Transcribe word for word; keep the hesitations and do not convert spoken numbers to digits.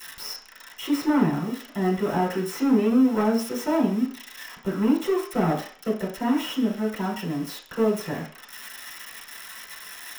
She smiled, and her outward seeming was the same, but Rachel felt that the fashion of her countenance towards her